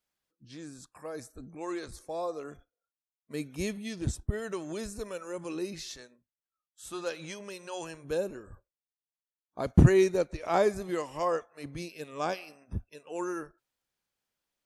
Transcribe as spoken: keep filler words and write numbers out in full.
Jesus Christ, the glorious Father, may give you the spirit of wisdom and revelation so that you may know him better. I pray that the eyes of your heart may be enlightened in order